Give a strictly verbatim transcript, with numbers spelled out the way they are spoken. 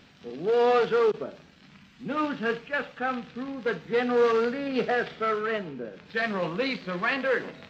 The war's over. News has just come through that General Lee has surrendered. General Lee surrendered?